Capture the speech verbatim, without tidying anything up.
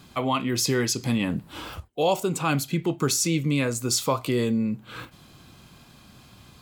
I want your serious opinion. Oftentimes people perceive me as this fucking